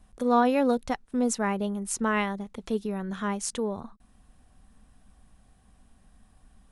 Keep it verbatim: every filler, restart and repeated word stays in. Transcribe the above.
The lawyer looked up from his writing and smiled at the figure on the high stool.